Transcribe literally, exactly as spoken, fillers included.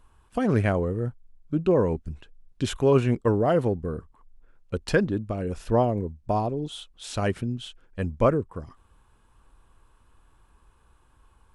Finally, however, the door opened, disclosing Arrival Burg, attended by a throng of bottles, siphons, and buttercrock.